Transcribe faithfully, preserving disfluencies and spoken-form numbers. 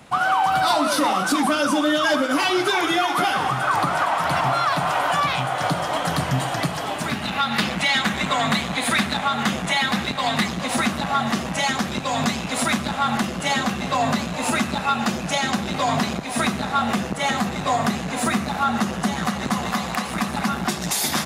Ultra twenty eleven. How you doing? You okay?